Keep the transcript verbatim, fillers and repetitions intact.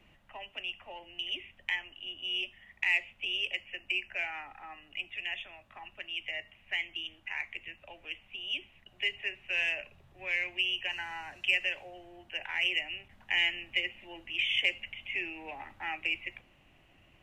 company called Meest, M E E S T. It's a big uh, um, international company that's sending packages overseas. This is uh, where we're gonna gather all the items, and this will be shipped to uh, basically